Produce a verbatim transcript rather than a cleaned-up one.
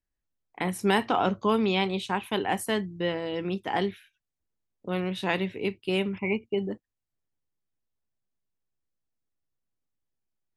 أنا سمعت أرقام، يعني مش عارفة الأسد بمية ألف، وأنا مش عارف ايه بكام، حاجات كده.